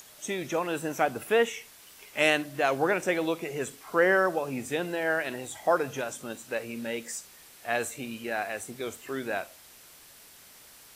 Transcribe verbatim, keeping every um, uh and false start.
to Jonah's inside the fish. And uh, we're going to take a look at his prayer while he's in there and his heart adjustments that he makes as he uh, as he goes through that.